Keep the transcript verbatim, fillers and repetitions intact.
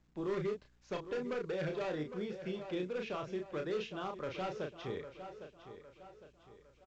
પુરોહિત September બે હજાર એકવીસ થી કેન્દ્ર શાસિત પ્રદેશના પ્રશાસક છે.